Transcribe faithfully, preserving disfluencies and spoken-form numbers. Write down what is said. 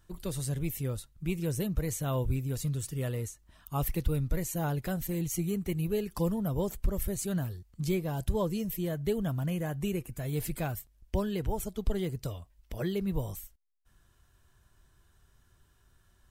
productos o servicios, vídeos de empresa o vídeos industriales. Haz que tu empresa alcance el siguiente nivel con una voz profesional. Llega a tu audiencia de una manera directa y eficaz. Ponle voz a tu proyecto. Ponle mi voz.